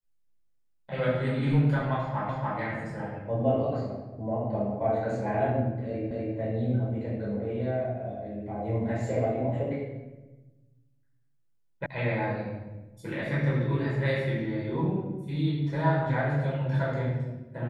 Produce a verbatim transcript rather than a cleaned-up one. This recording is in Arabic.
ايوه، لي- ليهم كام مقهى مقهى يعني في كاس العالم؟ هم الأكثر، هم أكتر مقاعد في كأس العالم. ال- التانيين أمريكا الجنوبية، آه، اللي بعديهم آسيا، بعديهم أفريقيا. ده حاجه يعني. في الاخر انت بتقول هتلاقي في اليورو في بتاع مش عارف كام منتخب جامد.